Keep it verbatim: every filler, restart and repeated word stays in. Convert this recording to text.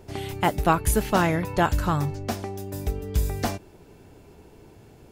at voxifier dot com.